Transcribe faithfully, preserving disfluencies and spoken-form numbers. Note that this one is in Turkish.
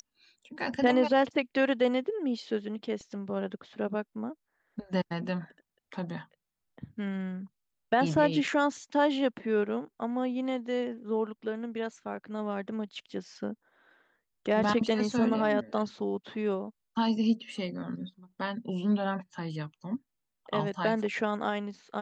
Çünkü Sen akademi özel sektörü denedin mi hiç? Sözünü kestim bu arada, kusura bakma. denedim. Tabii. Hmm. Ben İyi sadece değil. şu an staj yapıyorum ama yine de zorluklarının biraz farkına vardım açıkçası. Ben bir Gerçekten şey insanı söyleyeyim mi? hayattan soğutuyor. Stajda hiçbir şey görmüyorsun. Bak ben uzun dönem staj yaptım. Evet, altı ay ben de falan. şu an aynı